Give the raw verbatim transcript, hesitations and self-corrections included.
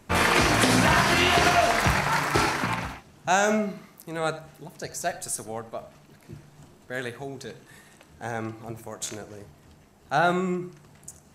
Um, you know, I'd love to accept this award, but I can barely hold it, um, unfortunately. Um,